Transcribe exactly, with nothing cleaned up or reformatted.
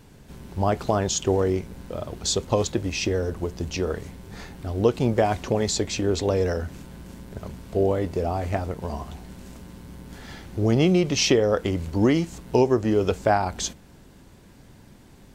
My client's story uh, was supposed to be shared with the jury. Now, looking back twenty-six years later, you know, boy, did I have it wrong. When you need to share a brief overview of the facts